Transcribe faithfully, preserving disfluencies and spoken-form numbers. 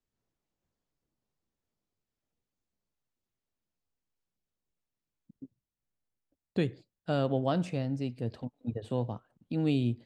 对，呃，我完全这个同意你的说法，因为